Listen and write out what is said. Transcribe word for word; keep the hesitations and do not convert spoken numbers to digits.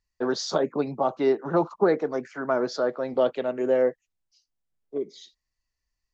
recycling bucket real quick and like threw my recycling bucket under there. It's